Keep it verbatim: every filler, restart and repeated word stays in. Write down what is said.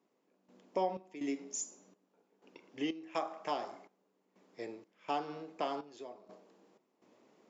Tom Phillips, Lim Hak Tai, and Han Tan Juan.